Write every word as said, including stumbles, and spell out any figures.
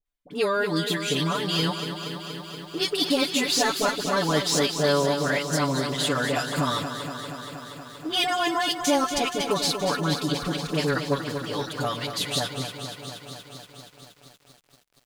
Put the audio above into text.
Your loser, shame on you. You can get yourself up at my website, though, over at gremlin dot com. You know, I might tell technical support monkey to put together a book of the old comics or something.